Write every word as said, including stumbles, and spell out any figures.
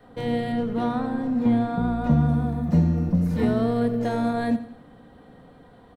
Vanya